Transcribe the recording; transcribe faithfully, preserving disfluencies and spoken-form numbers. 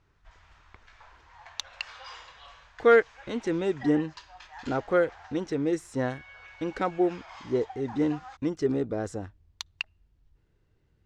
Kor nkyɛmu ebien na kor ne nkyɛmu esia nka bom yɛ ebien ne nkyɛmu ebiasa.